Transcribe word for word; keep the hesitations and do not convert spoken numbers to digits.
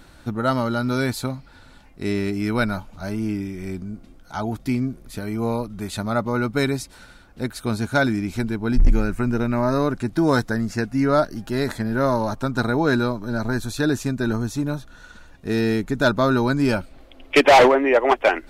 El programa hablando de eso, eh, y bueno, ahí eh, Agustín se avivó de llamar a Pablo Pérez, ex concejal y dirigente político del Frente Renovador, que tuvo esta iniciativa y que generó bastante revuelo en las redes sociales y entre los vecinos. Eh, ¿Qué tal, Pablo? Buen día. ¿Qué tal? Buen día, ¿cómo están?